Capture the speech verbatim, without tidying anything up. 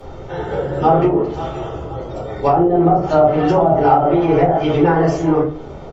مردود، وأن المصدر في اللغة العربية يأتي بمعنى السنون